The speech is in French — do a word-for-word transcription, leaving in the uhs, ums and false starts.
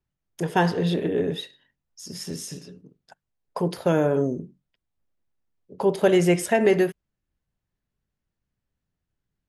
Enfin, je, je- c'est- c'est- c'est- contre, euh, contre les extrêmes et de